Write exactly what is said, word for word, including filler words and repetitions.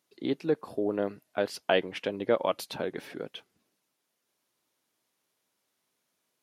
Edle Krone als eigenständiger Ortsteil geführt.